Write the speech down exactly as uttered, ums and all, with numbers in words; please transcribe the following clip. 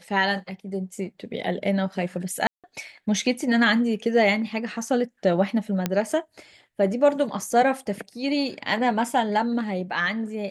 فعلا اكيد انت بتبقي قلقانه وخايفه، بس انا مشكلتي ان انا عندي كده يعني حاجه حصلت واحنا في المدرسه، فدي برضو مأثره في تفكيري. انا مثلا لما هيبقى عندي